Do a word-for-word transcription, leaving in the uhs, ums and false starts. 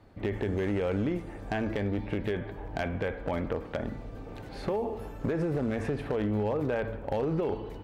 detected very early and can be treated at that point of time. So this is a message for you all, that although